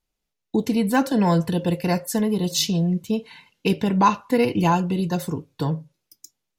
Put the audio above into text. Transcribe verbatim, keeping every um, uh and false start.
Utilizzato inoltre per creazione di recinti e per battere gli alberi da frutto.